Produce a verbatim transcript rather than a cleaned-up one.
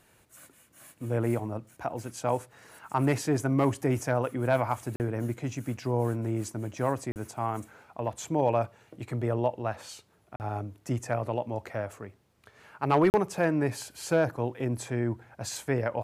lily on the petals itself. And this is the most detail that you would ever have to do it in, because you'd be drawing these the majority of the time a lot smaller. You can be a lot less um, detailed, a lot more carefree. And now we want to turn this circle into a sphere, or